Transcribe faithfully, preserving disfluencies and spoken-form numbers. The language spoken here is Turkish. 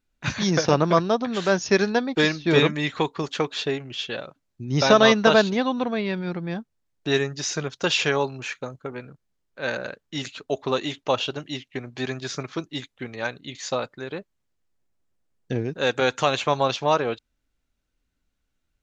bir insanım, anladın mı? Ben serinlemek Benim benim istiyorum. ilkokul çok şeymiş ya. Ben Nisan ayında hatta ben ş- niye dondurma yiyemiyorum ya? birinci sınıfta şey olmuş kanka benim. Ee, ilk okula ilk başladım ilk günü. Birinci sınıfın ilk günü yani ilk saatleri. Evet. Ee, böyle tanışma manışma var ya.